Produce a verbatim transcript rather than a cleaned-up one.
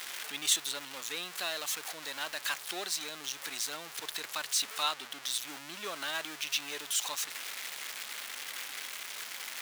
No início dos anos noventa, ela foi condenada a quatorze anos de prisão por ter participado do desvio milionário de dinheiro dos cofres.